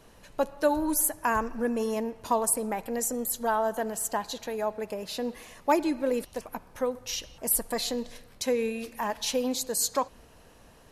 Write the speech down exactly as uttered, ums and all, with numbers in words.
But those um, remain policy mechanisms rather than a statutory obligation. Why do you believe the approach is sufficient to uh, change the structure?